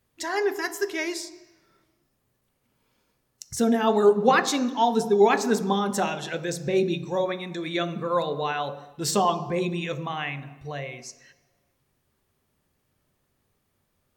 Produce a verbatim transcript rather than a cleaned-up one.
time if that's the case. So now we're watching all this, we're watching this montage of this baby growing into a young girl while the song Baby of Mine plays.